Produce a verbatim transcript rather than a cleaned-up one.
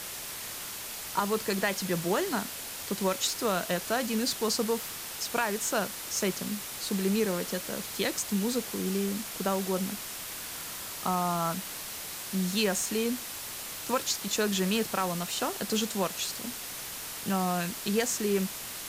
А вот когда тебе больно, то творчество — это один из способов справиться с этим, сублимировать это в текст, в музыку или куда угодно. А если творческий человек же имеет право на все, это же творчество. А если